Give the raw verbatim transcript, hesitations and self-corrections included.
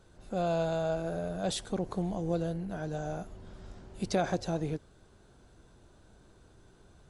فأشكركم أولا على إتاحة هذه